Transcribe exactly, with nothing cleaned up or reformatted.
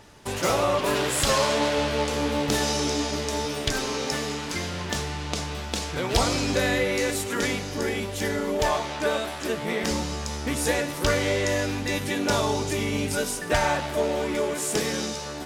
Troubled soul. And one day a street preacher walked up to him. He said, friend, did you know Jesus died for your sins?